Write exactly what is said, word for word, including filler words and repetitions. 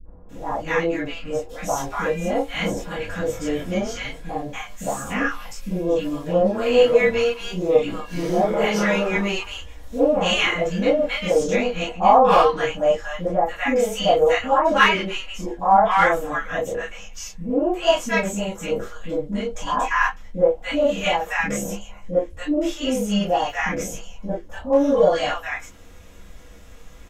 Not your baby's responsiveness when it comes to vision and sound. You will be weighing your baby, you will be measuring your baby, and in administrating, in all likelihood, the vaccines that will apply to babies who are four months of age. These vaccines include the D TAP, the hip vaccine, the P C V vaccine, the polio vaccine.